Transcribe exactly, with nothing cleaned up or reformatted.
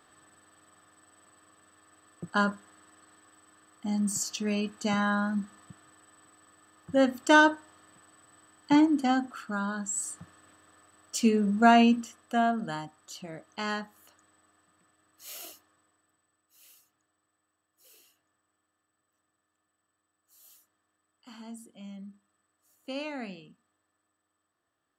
Up and straight down. Lift up and across. To write the letter F. As in fairy.